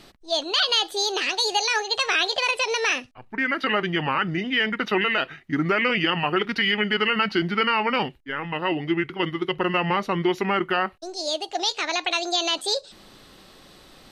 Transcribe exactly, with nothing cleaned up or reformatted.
என்ன என்னாச்சு? நாங்க இதெல்லாம் உங்ககிட்ட வாங்கிட்டு வர சொன்னோமா? அப்படி எல்லாம் சொல்லாதீங்கம்மா, நீங்க என்கிட்ட சொல்லல. இருந்தாலும் என் மகளுக்கு செய்ய வேண்டியதெல்லாம் நான் செஞ்சுதானே ஆகணும். என் மகா உங்க வீட்டுக்கு வந்ததுக்கு அப்புறம் தான்மா சந்தோஷமா இருக்கா. நீங்க எதுக்குமே கவலைப்படாதீங்க என்னாச்சு.